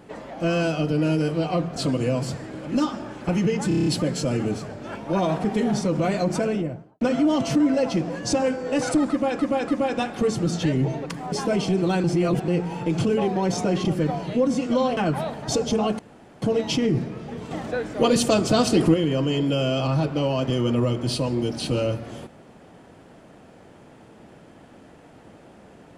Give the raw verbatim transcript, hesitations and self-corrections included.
Uh, I don't know. Uh, somebody else. No. Have you been to Specsavers? Well, I could do so, mate. I'll tell you. No, you are a true legend. So let's talk about about about that Christmas tune. Station in the Land of the Elf, including My Station F M. What is it like to have such an iconic tune? Well, it's fantastic, really. I mean, uh, I had no idea when I wrote the song that. Uh,